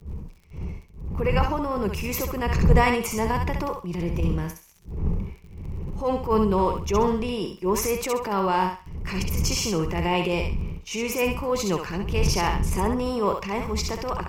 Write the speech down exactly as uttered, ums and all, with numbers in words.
これが炎の急速な拡大につながったと見られています。香港のジョン・リー行政長官は過失致死の疑いで修繕工事の関係者さんにんを逮捕したと明